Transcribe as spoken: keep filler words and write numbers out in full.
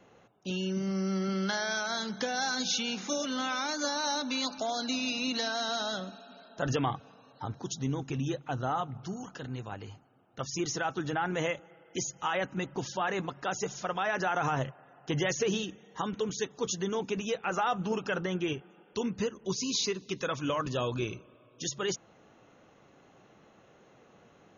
इन्ना काशिफुल अज़ाबि क़लीला। तर्जमा, हम कुछ दिनों के लिए अजाब दूर करने वाले हैं। तफसीर सिरातुल जनान में है, इस आयत में कुफ्फारे मक्का से फरमाया जा रहा है कि जैसे ही हम तुमसे कुछ दिनों के लिए अजाब दूर कर देंगे, तुम फिर उसी शिर्क की तरफ लौट जाओगे जिस पर इस